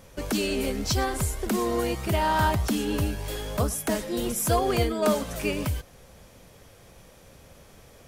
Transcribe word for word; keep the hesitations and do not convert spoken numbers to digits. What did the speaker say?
Ti jen čas tvůj krátí, ostatní jsou jen loutky.